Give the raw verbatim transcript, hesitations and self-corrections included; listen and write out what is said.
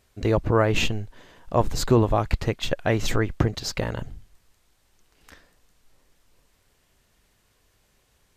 the operation of the School of Architecture A three printer scanner.